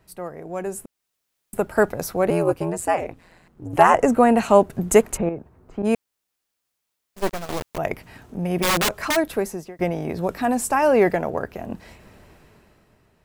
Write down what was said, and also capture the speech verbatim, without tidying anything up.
story? What is the purpose? What are you looking to say? That is going to help dictate to you what they're going to look like. Maybe what color choices you're going to use, what kind of style you're going to work in.